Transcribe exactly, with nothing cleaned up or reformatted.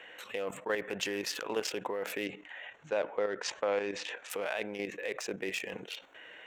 of reproduced lithography that were exposed for Agnew's exhibitions.